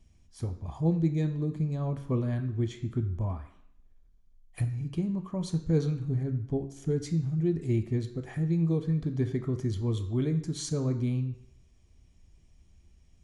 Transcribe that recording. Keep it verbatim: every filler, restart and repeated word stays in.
So Pahom began looking out for land which he could buy. And he came across a peasant who had bought thirteen hundred acres, but having got into difficulties was willing to sell again.